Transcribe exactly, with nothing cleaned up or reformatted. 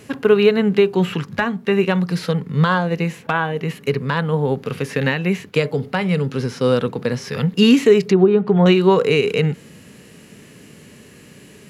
provienen de consultantes, digamos que son madres, padres, hermanos o profesionales que acompañan un proceso de recuperación y se distribuyen, como digo, eh, en